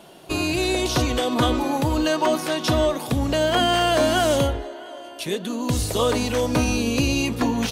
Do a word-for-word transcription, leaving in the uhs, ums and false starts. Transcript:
شینم همون لباس چارخونه که دوست داری رو میپوشی.